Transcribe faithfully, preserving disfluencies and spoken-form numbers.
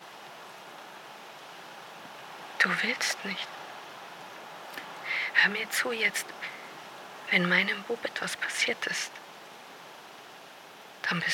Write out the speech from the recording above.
Du willst nicht. Hör mir zu jetzt. Wenn meinem Bub etwas passiert ist, dann bist